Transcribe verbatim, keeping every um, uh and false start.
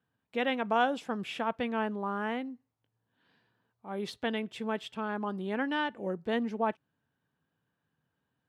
getting a buzz from shopping online? Are you spending too much time on the internet or binge watching?